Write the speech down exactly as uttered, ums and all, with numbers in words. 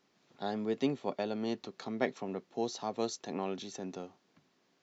I Am waiting For Ellamae to Come Back from The Post Harvest Technology Centre